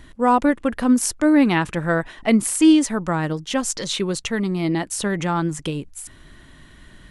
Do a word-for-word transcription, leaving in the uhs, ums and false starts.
Robert would come spurring after her and seize her bridle just as she was turning in at Sir John's gates.